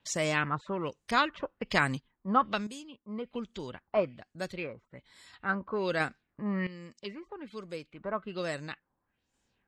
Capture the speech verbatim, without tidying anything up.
Se ama solo calcio e cani, no bambini né cultura. Edda da Trieste. Ancora, mh, esistono i furbetti, però chi governa